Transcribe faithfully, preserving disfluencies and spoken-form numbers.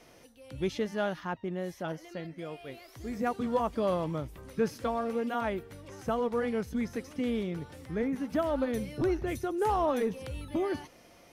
Wishes and happiness are sent your way. Please help me welcome the star of the night, celebrating her Sweet sixteen. Ladies and gentlemen, please make some noise for